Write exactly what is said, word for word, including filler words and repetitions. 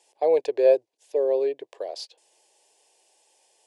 I went to bed thoroughly depressed.